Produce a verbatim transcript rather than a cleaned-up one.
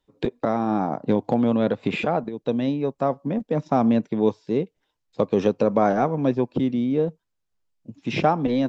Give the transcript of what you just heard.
te- ah, eu, como eu não era fechado, eu também eu tava com o mesmo pensamento que você, só que eu já trabalhava, mas eu queria um fichamento,